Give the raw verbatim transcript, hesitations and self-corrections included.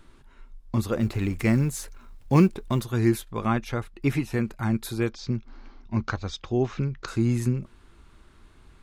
unsere Intelligenz und unsere Hilfsbereitschaft effizient einzusetzen und Katastrophen, Krisen